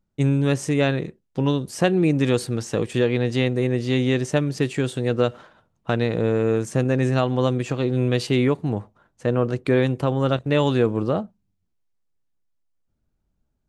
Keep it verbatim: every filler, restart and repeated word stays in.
İnmesi yani, bunu sen mi indiriyorsun mesela? Uçacak, ineceğinde ineceği yeri sen mi seçiyorsun, ya da hani e, senden izin almadan birçok inme şeyi yok mu? Senin oradaki görevin tam olarak ne oluyor burada?